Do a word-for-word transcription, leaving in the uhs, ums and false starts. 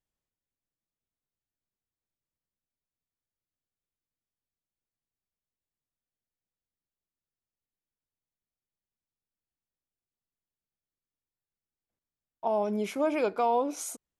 哦，你说这个高斯。